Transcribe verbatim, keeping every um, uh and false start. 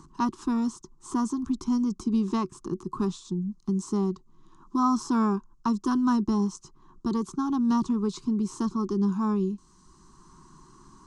At first, Sazan pretended to be vexed at the question, and said, "Well, sir, I've done my best, but it's not a matter which can be settled in a hurry."